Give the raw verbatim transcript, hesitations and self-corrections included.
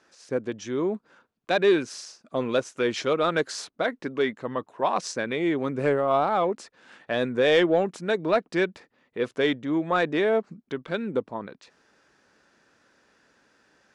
said the Jew. "That is, unless they should unexpectedly come across any when they are out, and they won't neglect it. If they do, my dear, depend upon it."